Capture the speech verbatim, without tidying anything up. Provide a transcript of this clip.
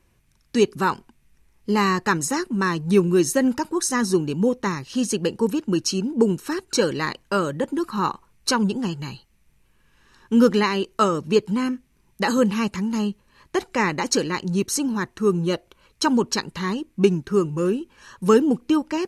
Tuyệt vọng là cảm giác mà nhiều người dân các quốc gia dùng để mô tả khi dịch bệnh covid mười chín bùng phát trở lại ở đất nước họ trong những ngày này. Ngược lại, ở Việt Nam, đã hơn hai tháng nay, tất cả đã trở lại nhịp sinh hoạt thường nhật trong một trạng thái bình thường mới, với mục tiêu kép